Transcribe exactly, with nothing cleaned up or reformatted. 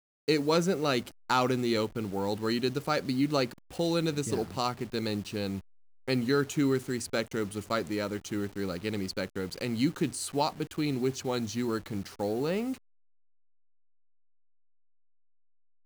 it wasn't like out in the open world where you did the fight, but you'd like pull into this yeah. little pocket dimension, and your two or three Spectrobes would fight the other two or three like enemy Spectrobes, and you could swap between which ones you were controlling.